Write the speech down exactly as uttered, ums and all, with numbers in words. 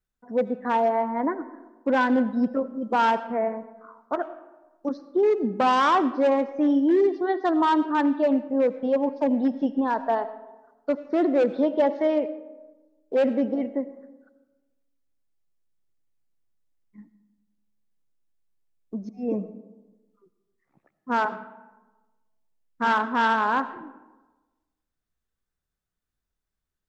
वो दिखाया है ना, पुराने गीतों की बात है। और उसके बाद जैसे ही इसमें सलमान खान की एंट्री होती है, वो संगीत सीखने आता है, तो फिर देखिए कैसे इर्द गिर्द। जी। हाँ हाँ हाँ